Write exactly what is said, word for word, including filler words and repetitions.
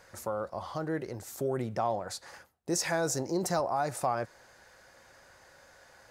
for one hundred forty dollars. This has an Intel i five